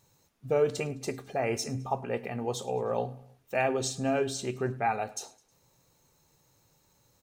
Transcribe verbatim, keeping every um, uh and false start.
Voting took place in public and was oral. There was no secret ballot.